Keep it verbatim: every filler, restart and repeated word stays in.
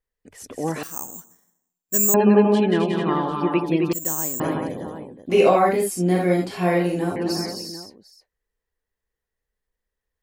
or how. The moment you know how, you begin to dialogue. The artist never entirely knows.